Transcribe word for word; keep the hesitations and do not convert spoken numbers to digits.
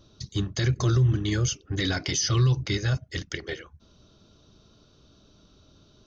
intercolumnios de la que sólo queda el primero.